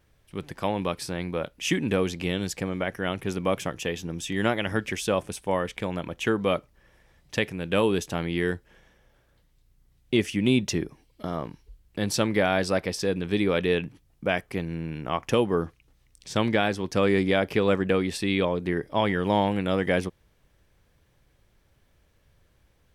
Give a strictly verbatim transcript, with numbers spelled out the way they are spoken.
with the culling bucks thing, but shooting does again is coming back around because the bucks aren't chasing them. So you're not going to hurt yourself as far as killing that mature buck, taking the doe this time of year if you need to. Um, and some guys, like I said in the video I did back in October, some guys will tell you, yeah, kill every doe you see all year, all year long, and other guys will